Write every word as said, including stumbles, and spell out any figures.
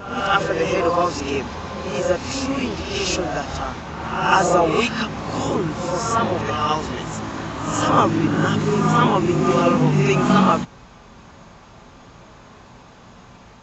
after the head of house gave is a true indication that uh, as a wake-up call for some of the housemates, some have been napping, some have been doing a lot of things, some have